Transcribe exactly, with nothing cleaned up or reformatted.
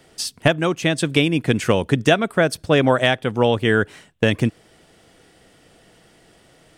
have no chance of gaining control. Could Democrats play a more active role here than? Con-